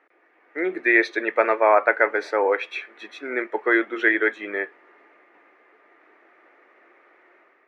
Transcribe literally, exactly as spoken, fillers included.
Nigdy jeszcze nie panowała taka wesołość w dziecinnym pokoju dużej rodziny.